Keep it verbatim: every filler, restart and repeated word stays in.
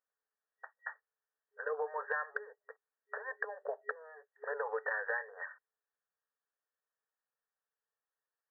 Lobo Mozambik tye tung kuping me lobo Tanzania.